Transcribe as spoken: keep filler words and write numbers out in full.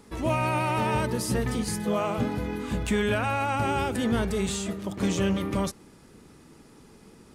De cette histoire que la vie m'a déçu pour que je n'y pense